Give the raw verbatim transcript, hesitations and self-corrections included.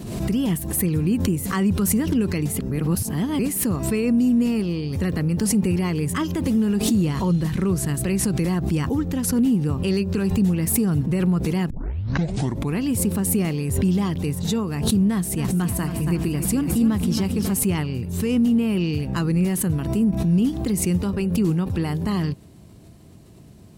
Trías, celulitis, adiposidad localizada, verbosada, eso, Feminel. Tratamientos integrales, alta tecnología, ondas rusas, presoterapia, ultrasonido, electroestimulación, dermoterapia, corporales y faciales, pilates, yoga, gimnasia, masajes, depilación y maquillaje facial. Feminel, Avenida San Martín, mil trescientos veintiuno, planta alta.